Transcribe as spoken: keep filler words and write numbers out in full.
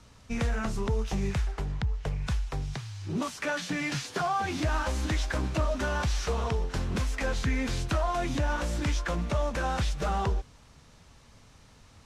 разлуки. Ну скажи, что я слишком долго шел, ну скажи, что я слишком долго ждал.